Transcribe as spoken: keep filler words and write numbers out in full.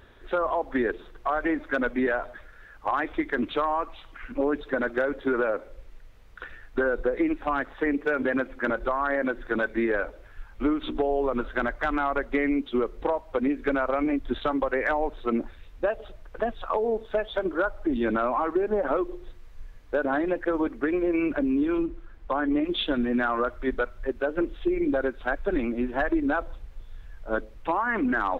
So obvious. Either it's going to be a high kick and charge, or it's going to go to the the, the inside center, and then it's going to die, and it's going to be a loose ball, and it's going to come out again to a prop, and he's going to run into somebody else. And that's that's old-fashioned rugby, you know. I really hoped that Heyneke would bring in a new dimension in our rugby, but it doesn't seem that it's happening. He's had enough uh, time now